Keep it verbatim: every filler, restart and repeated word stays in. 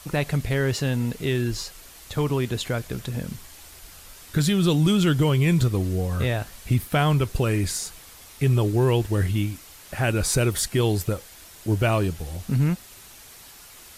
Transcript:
that comparison is totally destructive to him. Because he was a loser going into the war. Yeah. He found a place in the world where he had a set of skills that were valuable. Mm-hmm.